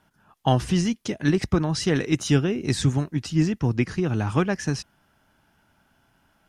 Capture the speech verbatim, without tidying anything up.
En physique, l'exponentielle étirée est souvent utilisée pour décrire la relaxation.